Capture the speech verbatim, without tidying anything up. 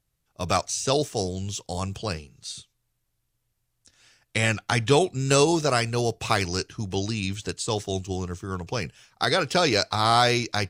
about cell phones on planes. And I don't know that I know a pilot who believes that cell phones will interfere on a plane. I got to tell you, I, I